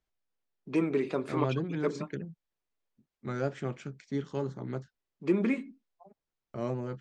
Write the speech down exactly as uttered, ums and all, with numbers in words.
ديمبلي كان في مع ماتشات ديمبلي نفس بيلعبها. الكلام، ما لعبش ماتشات كتير خالص عامة. ديمبلي اه ما